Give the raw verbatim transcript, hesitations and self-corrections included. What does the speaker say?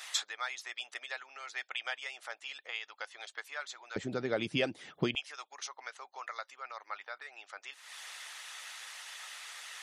De máis de vinte mil alumnos de primaria, infantil e educación especial. Segundo a Xunta de Galicia, o inicio do curso comezou con relativa normalidade en infantil.